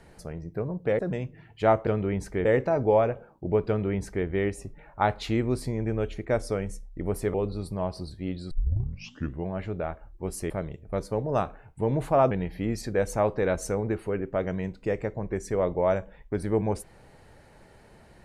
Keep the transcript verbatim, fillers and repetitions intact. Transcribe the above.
Então não perde também, já apertando o inscrever, aperta agora o botão do inscrever-se, ativa o sininho de notificações e você vê todos os nossos vídeos que vão ajudar você e a família. Mas vamos lá, vamos falar do benefício dessa alteração de folha de pagamento que é que aconteceu agora, inclusive eu mostrei